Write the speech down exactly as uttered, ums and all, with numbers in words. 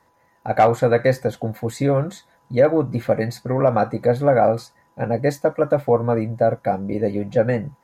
A causa d'aquestes confusions, hi ha hagut diferents problemàtiques legals en aquesta plataforma d'intercanvi d'allotjament.